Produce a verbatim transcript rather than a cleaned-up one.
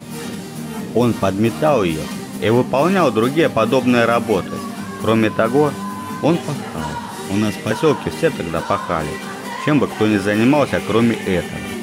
Он подметал ее и выполнял другие подобные работы. Кроме того, он пахал. У нас в поселке все тогда пахали, чем бы кто ни занимался, кроме этого.